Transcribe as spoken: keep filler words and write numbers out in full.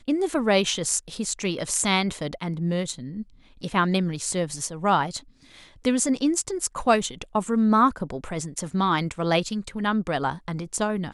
In the veracious history of Sandford and Merton, if our memory serves us aright, there is an instance quoted of remarkable presence of mind relating to an umbrella and its owner.